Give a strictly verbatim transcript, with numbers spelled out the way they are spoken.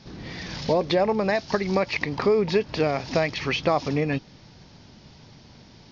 Well, gentlemen, that pretty much concludes it. Uh, thanks for stopping in and